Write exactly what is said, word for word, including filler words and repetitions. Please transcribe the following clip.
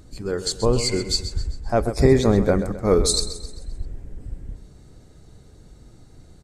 Nuclear explosives have occasionally been proposed.